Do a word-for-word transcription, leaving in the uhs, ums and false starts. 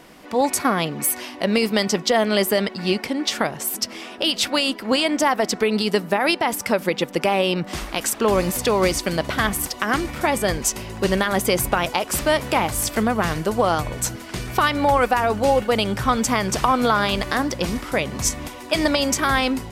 Times, a movement of journalism you can trust. Each week, we endeavour to bring you the very best coverage of the game, exploring stories from the past and present, with analysis by expert guests from around the world. Find more of our award-winning content online and in print. In the meantime,